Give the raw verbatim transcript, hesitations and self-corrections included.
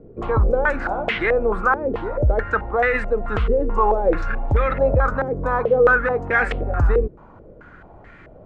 знаешь, гену знаешь, так-то проездом ты здесь бываешь. Черный горняк на голове каска.